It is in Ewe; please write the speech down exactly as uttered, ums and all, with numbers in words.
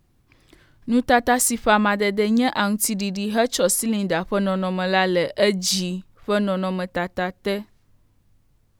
Nutata si ƒe amadede nye aŋutiɖiɖi hetsɔ cilinda ƒe nɔnɔme la le edzi ƒe nɔnɔmetata te.